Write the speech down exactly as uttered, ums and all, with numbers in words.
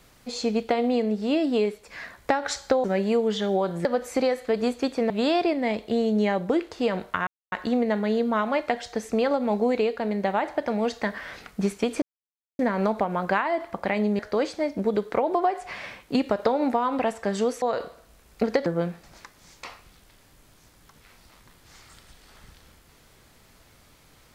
Витамин Е есть, так что свои уже отзывы. Вот средство действительно веренное и не абы кем, а именно моей мамой, так что смело могу рекомендовать, потому что действительно оно помогает, по крайней мере точно буду пробовать и потом вам расскажу вот это вы.